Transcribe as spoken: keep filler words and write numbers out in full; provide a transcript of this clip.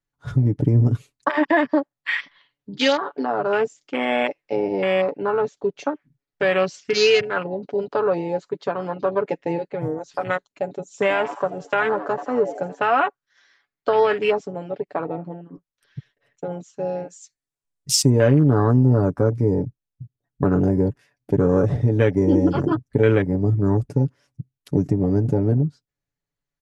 Mi prima. Yo, la verdad es que eh, no lo escucho, pero sí en algún punto lo llegué a escuchar un montón porque te digo que mi mamá es fanática. Entonces, seas cuando estaba en la casa y descansaba, todo el día sonando Ricardo Arjona. Entonces, Sí, hay una banda acá que, bueno, nada que ver, pero es la que creo la que más me gusta, últimamente al menos.